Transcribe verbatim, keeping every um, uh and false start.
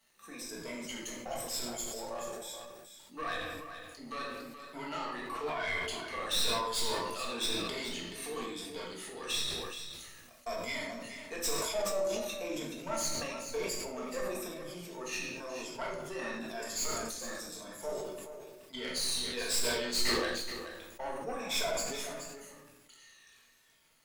increase the danger to officers or others. Right, but we're not required to put ourselves or others in danger before using deadly force. Again, it's a call each agent must make based on everything he or she knows right then as the circumstances unfold. Yes, yes, that is correct. Are warning shots different?